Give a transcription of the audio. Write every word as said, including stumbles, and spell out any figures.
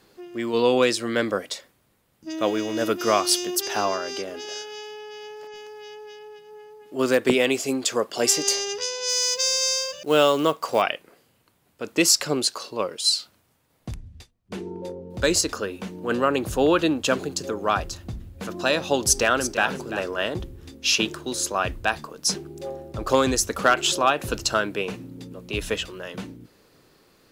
We will always remember it, but we will never grasp its power again. Will there be anything to replace it? Well, not quite, but this comes close. Basically, when running forward and jumping to the right, if a player holds down and back when they land, Sheik will slide backwards. I'm calling this the crouch slide for the time being, not the official name.